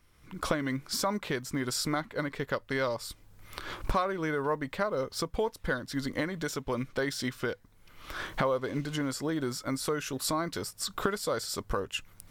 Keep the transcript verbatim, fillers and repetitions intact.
claiming some kids need a smack and a kick up the arse. Party leader Robbie Katter supports parents using any discipline they see fit. However, Indigenous leaders and social scientists criticize this approach,